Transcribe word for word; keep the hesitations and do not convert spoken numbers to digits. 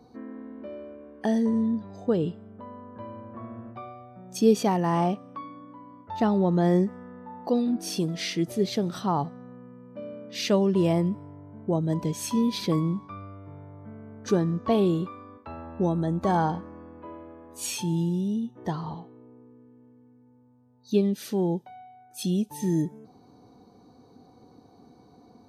恩惠。接下来，让我们恭请十字圣号，收敛我们的心神，准备我们的祈祷。因父及子